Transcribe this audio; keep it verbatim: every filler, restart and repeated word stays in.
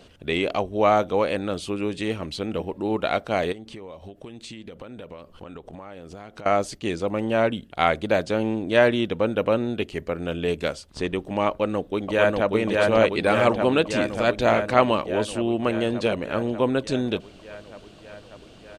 da yi ahuwa ga wayannan sojoji hamsin da hudu da aka yankewa hukunci daban-daban wanda kuma yanzu haka suke zaman yari a gidajen yari daban-daban da ke birnin Lagos. Sai dai kuma wannan kungiya ta bayyana cewa idan har gwamnati za ta kama wasu manyan jami'an gwamnatin da